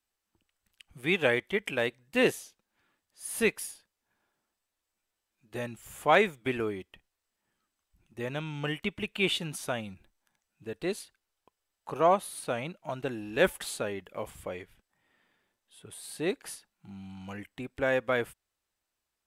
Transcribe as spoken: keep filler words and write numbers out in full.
we write it like this: six, then five below it, then a multiplication sign, that is cross sign on the left side of five. So six multiply by